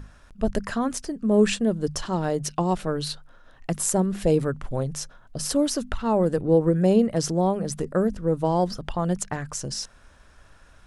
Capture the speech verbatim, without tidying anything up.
But the constant motion of the tides offers, at some favored points, a source of power that will remain as long as the earth revolves upon its axis.